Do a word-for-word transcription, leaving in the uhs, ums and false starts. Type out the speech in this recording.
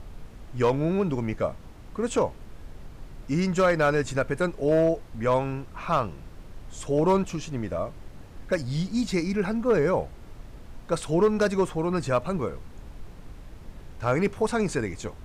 영웅은 누굽니까? 그렇죠. 인좌의 난을 진압했던 오명항, 소론 출신입니다. 그러니까 이의제의를 한 거예요. 그러니까 소론 가지고 소론을 제압한 거예요. 당연히 포상이 있어야 되겠죠.